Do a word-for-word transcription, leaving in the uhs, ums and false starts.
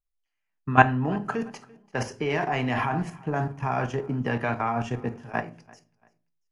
Man munkelt, dass er eine Hanfplantage in der Garage betreibt.